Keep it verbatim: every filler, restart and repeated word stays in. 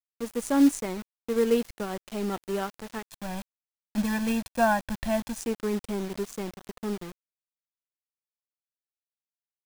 As the sun sank, the relief guard came up the after hatchway, and the relief guard prepared to superintend the descent of the convict.